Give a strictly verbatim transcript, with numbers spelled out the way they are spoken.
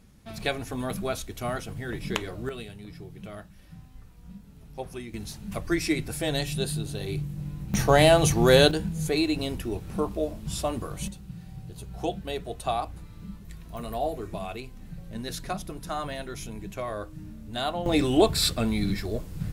It's Kevin from Northwest Guitars. I'm here to show you a really unusual guitar. Hopefully you can appreciate the finish. This is a trans red fading into a purple sunburst. It's a quilt maple top on an alder body, and this custom Tom Anderson guitar not only looks unusual,